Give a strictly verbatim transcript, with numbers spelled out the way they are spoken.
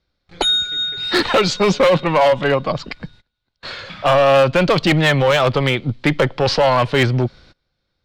Já už som sa otrval pri otázke. Uh, tento vtip nie je môj, ale to mi typek poslal na Facebook.